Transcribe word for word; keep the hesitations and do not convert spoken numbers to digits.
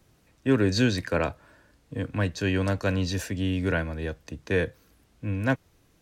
夜じゅうじから、まあ、一応夜中にじ過ぎぐらいまでやっていて、うん、なんか